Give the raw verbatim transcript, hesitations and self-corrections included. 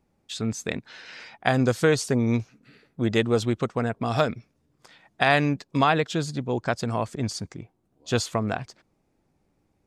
since then. And the first thing we did was we put one at my home. And my electricity bill cuts in half instantly, just from that.